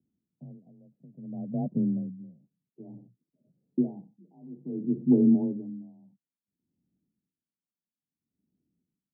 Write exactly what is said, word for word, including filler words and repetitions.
I, I love thinking about that being made new. Yeah. Yeah. Obviously, just way more than uh,